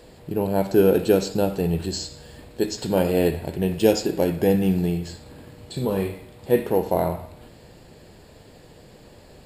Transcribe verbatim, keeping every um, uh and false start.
You don't have to adjust nothing. It just fits to my head. I can adjust it by bending these to my head profile.